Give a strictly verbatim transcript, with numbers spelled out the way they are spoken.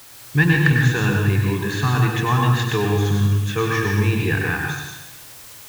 Many concerned people decided to uninstall some social media apps.